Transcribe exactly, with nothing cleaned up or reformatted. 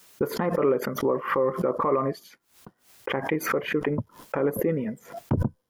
The sniper lessons were for the colonists' practice for shooting Palestinians.